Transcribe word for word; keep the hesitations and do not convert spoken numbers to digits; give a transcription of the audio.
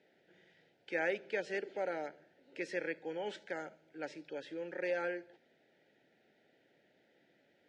¿Qué hay que hacer para que se reconozca la situación real